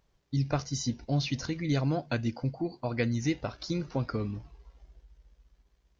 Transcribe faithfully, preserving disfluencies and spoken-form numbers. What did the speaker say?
Il participe ensuite régulièrement à des concours organisés par king point com.